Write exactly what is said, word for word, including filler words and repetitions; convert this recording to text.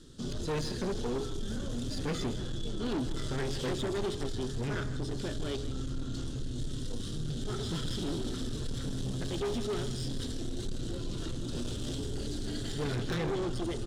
So this is kind of cold. Spicy. Mmm. Very spicy. It's already spicy. Yeah. Because I put like... I think it's gloves. Yeah, I want to get